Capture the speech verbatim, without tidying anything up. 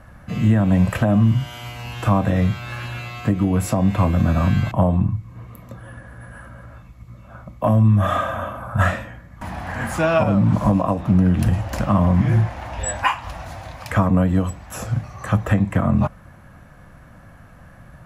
Gjerne en klem, ta deg det gode samtalet med han om om om, om alt mulig, om hva han har gjort, hva tenker han.